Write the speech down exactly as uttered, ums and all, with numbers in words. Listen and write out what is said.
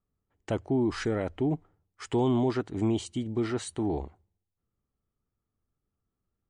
такую широту, что он может вместить божество.